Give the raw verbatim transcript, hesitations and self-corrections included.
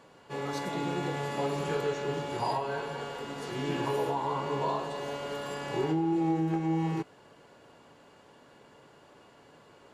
पंचदशोऽध्याय श्रीभगवानुवाच।